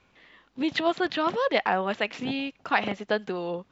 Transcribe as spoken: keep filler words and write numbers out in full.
which was a drama that I was actually quite hesitant to